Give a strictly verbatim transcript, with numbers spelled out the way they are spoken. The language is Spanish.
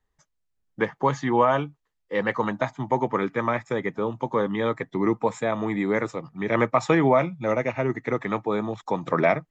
Después igual, eh, me comentaste un poco por el tema este de que te da un poco de miedo que tu grupo sea muy diverso. Mira, me pasó igual, la verdad que es algo que creo que no podemos controlar,